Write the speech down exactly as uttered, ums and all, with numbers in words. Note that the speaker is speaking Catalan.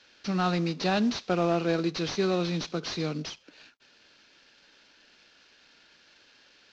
personal i mitjans per a la realització de les inspeccions.